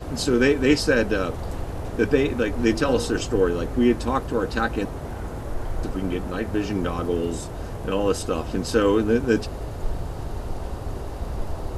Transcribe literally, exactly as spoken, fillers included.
And so they, they said uh, that they, like, they tell us their story. Like, we had talked to our tech if we can get night vision goggles and all this stuff. And so the, the